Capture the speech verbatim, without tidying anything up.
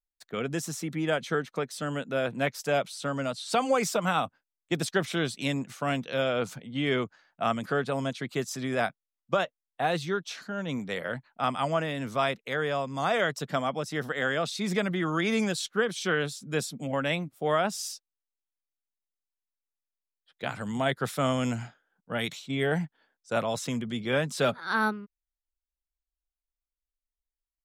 Go to this is c p dot church, click sermon, the next steps, sermon notes. Some way, somehow, get the scriptures in front of you. Um, encourage elementary kids to do that. But as you're turning there, um, I want to invite Ariel Meyer to come up. Let's hear for Ariel. She's going to be reading the scriptures this morning for us. She's got her microphone right here. Does that all seem to be good? So, um.